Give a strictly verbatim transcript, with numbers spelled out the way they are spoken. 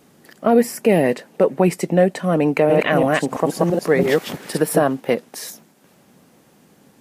I was scared, but wasted no time in going out and crossing the bridge to the sandpits.